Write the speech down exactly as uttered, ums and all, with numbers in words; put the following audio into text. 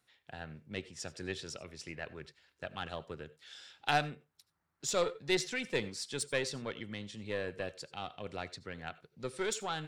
um, making stuff delicious, obviously that would that might help with it. Um, so there's three things, just based on what you've mentioned here, that uh, I would like to bring up. The first one